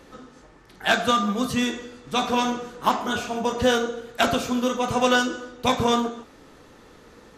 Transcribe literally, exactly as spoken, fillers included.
একজন মুচি যখন আপনার সম্পর্কে এত সুন্দর কথা বলেন তখন